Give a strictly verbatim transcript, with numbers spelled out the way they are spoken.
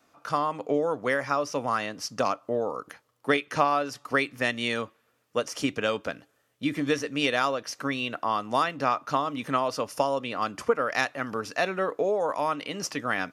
dot com or warehouse alliance dot org. Great cause, great venue. Let's keep it open. You can visit me at alex green online dot com. You can also follow me on Twitter at Embers Editor or on Instagram